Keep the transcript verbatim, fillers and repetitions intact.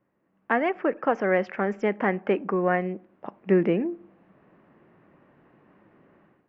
Are there food courts or restaurants near Tan Teck Guan Building?